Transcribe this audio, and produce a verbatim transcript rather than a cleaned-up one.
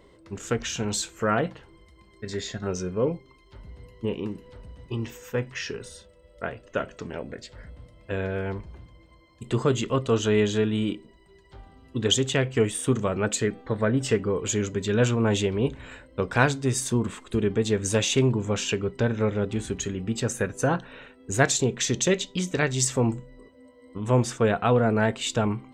Infectious Fright. Gdzie się nazywał? Nie, in, Infectious Fright. Tak, to miał być. Eee, I tu chodzi o to, że jeżeli uderzycie jakiegoś surwa, znaczy powalicie go, że już będzie leżał na ziemi, to każdy surw, który będzie w zasięgu waszego terror radiusu, czyli bicia serca, zacznie krzyczeć i zdradzi swą, wam swoja aura na jakiś tam